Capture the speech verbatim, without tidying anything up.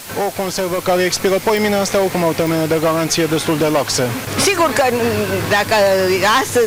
O conservă care expiră poimine, astea oricum au termene de garanție destul de laxe. Sigur că dacă astăzi